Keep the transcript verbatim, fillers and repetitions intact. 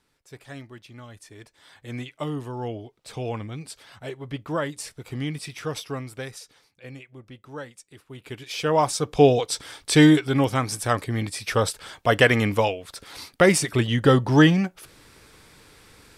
to Cambridge United in the overall tournament. It would be great. The Community Trust runs this, and it would be great if we could show our support to the Northampton Town Community Trust by getting involved. Basically, you go green